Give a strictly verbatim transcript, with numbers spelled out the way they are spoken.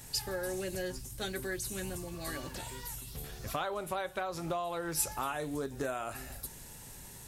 for when the Thunderbirds win the Memorial Cup. If I won five thousand dollars, I would uh,